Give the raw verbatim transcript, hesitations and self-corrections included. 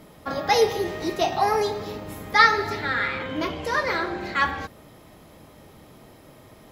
But you can eat it only sometimes. McDonald's have